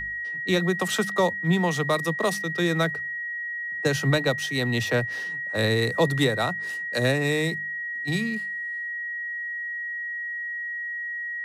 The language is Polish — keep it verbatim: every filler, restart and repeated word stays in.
I jakby to wszystko, mimo że bardzo proste, to jednak też mega przyjemnie się e, odbiera. E, I